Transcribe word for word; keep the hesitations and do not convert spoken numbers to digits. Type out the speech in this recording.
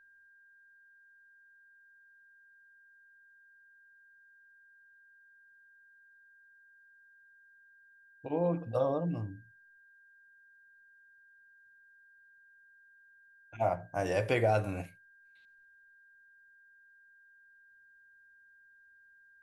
Pô, que da hora, mano. Ah, aí é pegado, né?